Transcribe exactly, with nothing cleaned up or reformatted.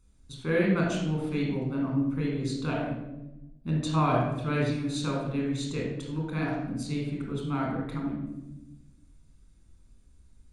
was very much more feeble than on the previous day, and tired with raising herself at every step to look out and see if it was Margaret coming.